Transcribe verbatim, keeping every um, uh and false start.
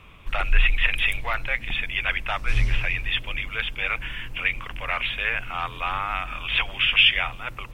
tant de cinc-cents cinquanta que serien habitables i que estarien disponibles per reincorporar-se a la, al seu ús social, eh, pel